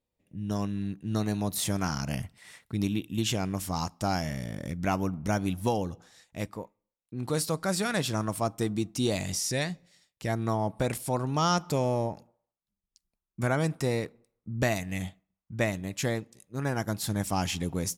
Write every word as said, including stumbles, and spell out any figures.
non, non emozionare, quindi lì, lì ce l'hanno fatta e, e bravo, bravi il volo. Ecco, in questa occasione ce l'hanno fatta i B T S, che hanno performato veramente bene, bene, cioè non è una canzone facile questa.